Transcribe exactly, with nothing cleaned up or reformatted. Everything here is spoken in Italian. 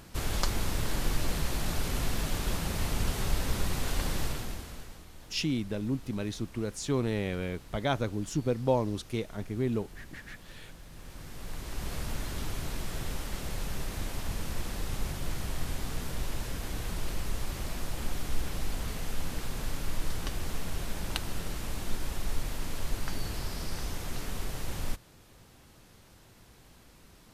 C, dall'ultima ristrutturazione eh, pagata col super bonus, che anche quello